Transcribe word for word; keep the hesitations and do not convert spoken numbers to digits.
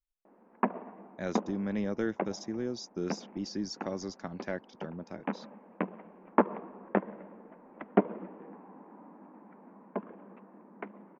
As do many other Phaceolias, the species causes contact dermatitis.